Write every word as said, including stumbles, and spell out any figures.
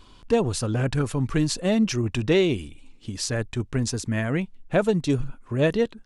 "There was a letter from Prince Andrew today," he said to Princess Mary. "Haven't you read it?"